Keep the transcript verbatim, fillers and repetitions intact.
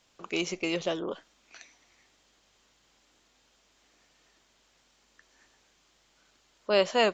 porque dice que Dios la ayuda. Puede ser,